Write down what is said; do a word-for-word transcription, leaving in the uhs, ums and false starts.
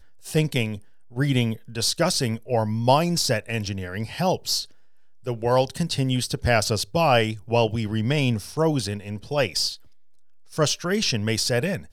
Thinking, reading, discussing, or mindset engineering helps. The world continues to pass us by while we remain frozen in place. Frustration may set in,